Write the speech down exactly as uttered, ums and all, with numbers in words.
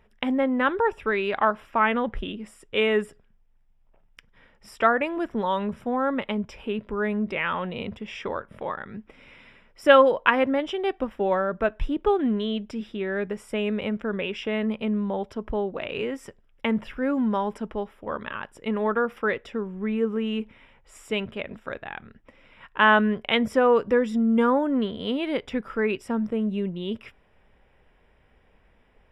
And then number three, our final piece, is starting with long form and tapering down into short form. So I had mentioned it before, but people need to hear the same information in multiple ways and through multiple formats in order for it to really sink in for them. Um, and so there's no need to create something unique